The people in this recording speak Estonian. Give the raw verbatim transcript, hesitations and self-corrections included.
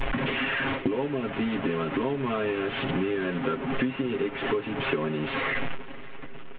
loomad viibivad loomaaias nii-öelda püsiekspositsioonis.